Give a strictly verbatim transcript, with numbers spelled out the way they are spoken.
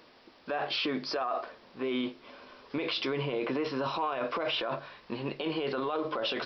that shoots up the mixture in here, because this is a higher pressure, and in, in here is a low pressure.